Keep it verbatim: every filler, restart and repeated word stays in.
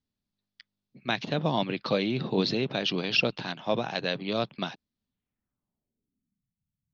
مکتب آمریکایی حوزه پژوهش را تنها به ادبیات محدود